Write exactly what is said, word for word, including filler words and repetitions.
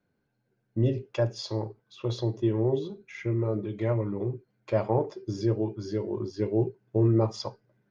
mille quatre cent soixante et onze chemin de Garlon, quarante, zéro zéro zéro, Mont-de-Marsan